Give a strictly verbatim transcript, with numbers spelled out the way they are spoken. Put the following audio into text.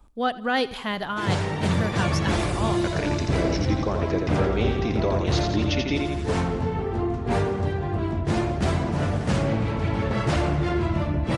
What right had I in her house after all? La critica giudicò negativamente i toni espliciti